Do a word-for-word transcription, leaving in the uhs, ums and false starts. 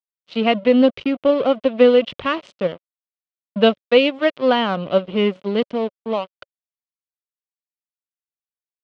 She had been the pupil of the village pastor, the favorite lamb of his little flock.